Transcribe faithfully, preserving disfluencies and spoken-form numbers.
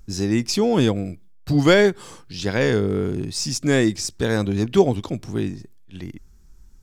élections et on pouvait, je dirais, euh, si ce n'est espérer un deuxième tour, en tout cas on pouvait les